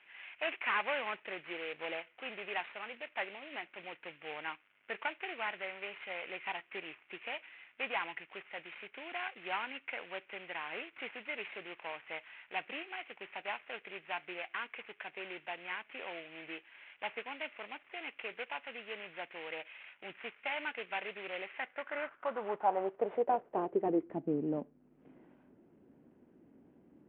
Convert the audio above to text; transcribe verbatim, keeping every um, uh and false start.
e il cavo è molto girevole, quindi vi lascia una libertà di movimento molto buona. Per quanto riguarda invece le caratteristiche, vediamo che questa dicitura Ionic Wet and Dry ci suggerisce due cose. La prima è che questa piastra è utilizzabile anche su capelli bagnati o umidi. La seconda informazione è che è dotata di ionizzatore, un sistema che va a ridurre l'effetto crespo dovuto all'elettricità statica del capello.